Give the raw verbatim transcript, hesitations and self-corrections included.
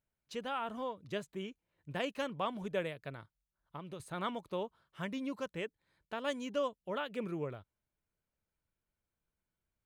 ᱪᱮᱫᱟᱜ ᱟᱨᱦᱚᱸ ᱡᱟᱹᱥᱛᱤ ᱫᱟᱹᱭᱤᱠᱟᱱ ᱵᱟᱢ ᱦᱩᱭ ᱫᱟᱲᱮᱭᱟᱜ ᱠᱟᱱᱟ ? ᱟᱢ ᱫᱚ ᱥᱟᱱᱟᱢ ᱚᱠᱛᱚ ᱦᱟᱺᱰᱤ ᱧᱩ ᱠᱟᱛᱮᱫ ᱛᱟᱞᱟ ᱧᱤᱫᱟᱹ ᱚᱲᱟᱜ ᱜᱮᱢ ᱨᱩᱣᱟᱹᱲᱟ ᱾